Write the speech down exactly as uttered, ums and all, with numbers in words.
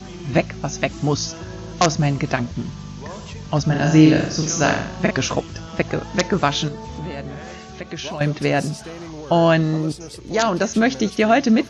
weg, was weg muss, aus meinen Gedanken, aus meiner Seele sozusagen weggeschrubbt, wegge weggewaschen werden, weggeschäumt werden. Und ja, und das möchte ich dir heute mitgeben.